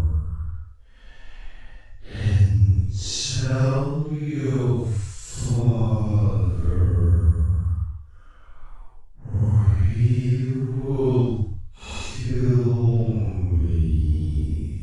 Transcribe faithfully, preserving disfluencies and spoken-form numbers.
tell your father, or he will kill me.